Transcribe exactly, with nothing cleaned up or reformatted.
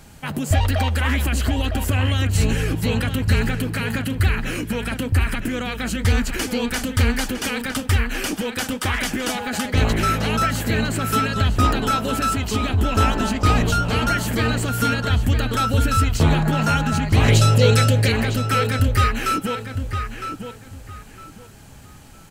Papo sempre com grave faz com o alto-falante. Vou catucar, catucar, catucar. Vou catucar com a piroca gigante. Vou catucar, catucar, catucar. Vou catucar com a piroca gigante. Abra as pernas, sua filha da puta, pra você sentir a porrada gigante. Abra as pernas, sua filha da puta, pra você sentir a porrada gigante. Vou catucar, catucar, catucar. Vou catucar.